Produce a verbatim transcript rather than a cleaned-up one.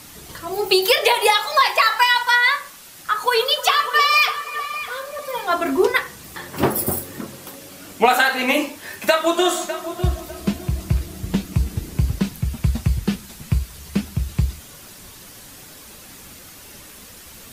Kamu pikir jadi aku nggak capek apa? Aku ini capek. Kamu tuh yang nggak berguna. Mulai saat ini kita putus. Kita putus.